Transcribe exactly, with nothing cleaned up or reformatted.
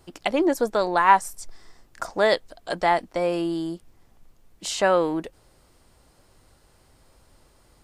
I think this was the last clip that they showed